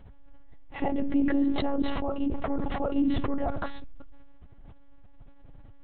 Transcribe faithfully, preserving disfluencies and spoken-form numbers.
had a bigger chance for, it, for each product.